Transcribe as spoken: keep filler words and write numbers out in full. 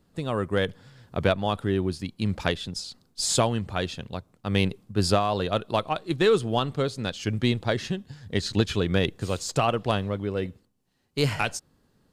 The thing I regret about my career was the impatience. So impatient. Like, I mean, bizarrely, I, like I, if there was one person that shouldn't be impatient, it's literally me, because I started playing rugby league. Yeah. That's